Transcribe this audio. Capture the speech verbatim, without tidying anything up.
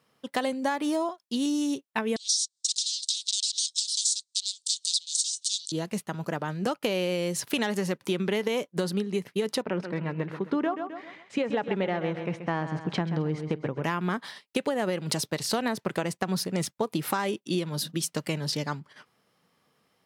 el calendario y había... ya que estamos grabando, que es finales de septiembre de dos mil dieciocho para los que vengan del futuro. Si es la primera vez que estás escuchando este programa, que puede haber muchas personas, porque ahora estamos en Spotify y hemos visto que nos llegan